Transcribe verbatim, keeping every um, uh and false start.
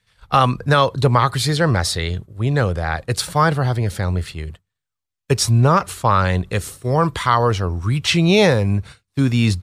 Um, now, democracies are messy. We know that. It's fine for having a family feud. It's not fine if foreign powers are reaching in through these